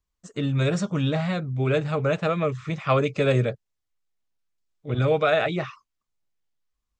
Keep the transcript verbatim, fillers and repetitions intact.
المدرسه كلها بولادها وبناتها بقى ملفوفين حواليك كده دايره، واللي هو بقى اي ح-